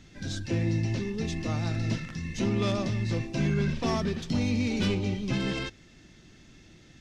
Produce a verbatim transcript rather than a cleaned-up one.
Stay foolish by, true love's a few and far between.